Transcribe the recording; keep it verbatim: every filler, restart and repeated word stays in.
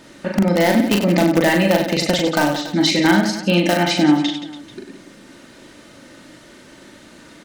Art modern i contemporani d'artistes locals, nacionals i internacionals.